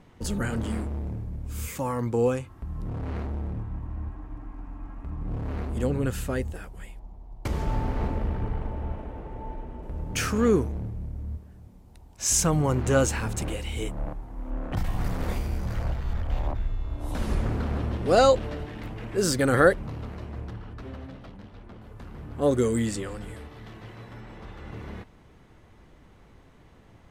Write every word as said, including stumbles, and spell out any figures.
around you, farm boy. You don't win a fight that way. True. Someone does have to get hit. Well, this is gonna hurt. I'll go easy on you.